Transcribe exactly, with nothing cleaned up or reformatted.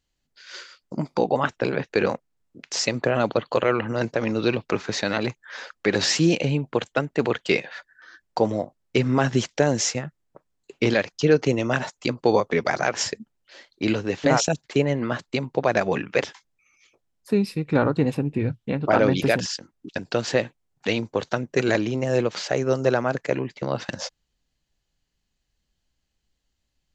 Un poco más tal vez, pero siempre van a poder correr los noventa minutos los profesionales. Pero sí es importante porque como es más distancia, el arquero tiene más tiempo para prepararse y los Claro, defensas tienen más tiempo para volver, sí, sí, claro, tiene sentido, tiene para totalmente sentido. ubicarse. Entonces, es importante la línea del offside donde la marca el último defensa.